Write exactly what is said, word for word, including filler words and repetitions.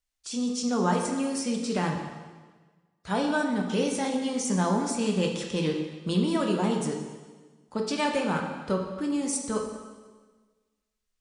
いちにちのワイズニュース一覧。台湾の経済ニュースが音声で聞ける耳よりワイズ。こちらではトップニュースと